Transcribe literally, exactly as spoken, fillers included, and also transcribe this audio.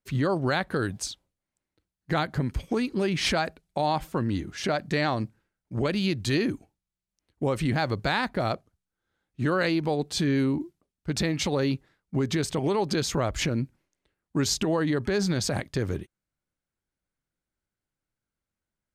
your records got completely shut off from you, shut down, what do you do? Well, if you have a backup, you're able to potentially, with just a little disruption, restore your business activity.